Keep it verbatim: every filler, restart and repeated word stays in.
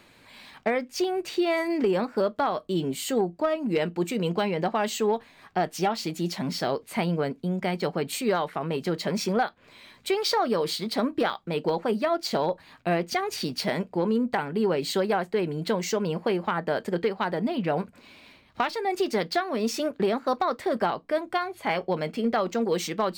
而今天联合报引述官员不具名官员的话说，呃，只要时机成熟，蔡英文应该就会去哦，访美就成型了。军售有时程表，美国会要求。而江启臣国民党立委说要对民众说明会话的这个对话的内容。华盛顿记者张文兴联合报特稿跟刚才我们听到中国时报